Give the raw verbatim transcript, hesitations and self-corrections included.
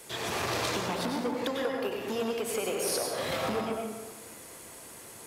Imagínate tú lo que tiene que ser eso.